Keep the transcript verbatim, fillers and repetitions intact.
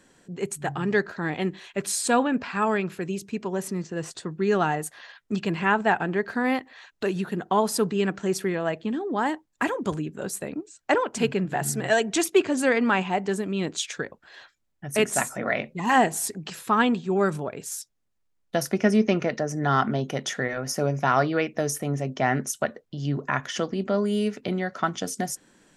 it's the undercurrent. And it's so empowering for these people listening to this to realize you can have that undercurrent, but you can also be in a place where you're like, you know what? I don't believe those things. I don't take investment. Mm-hmm. Like just because they're in my head doesn't mean it's true. That's it's, exactly right. Yes. Find your voice. Just because you think it does not make it true. So evaluate those things against what you actually believe in your consciousness.